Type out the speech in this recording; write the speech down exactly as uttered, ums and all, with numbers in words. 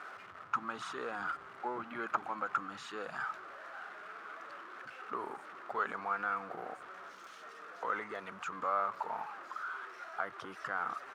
tumeshare, wewe ujue tu kwamba tumeshare. Do, kweli mwanangu, Oliga ni mchumba wako. Hakika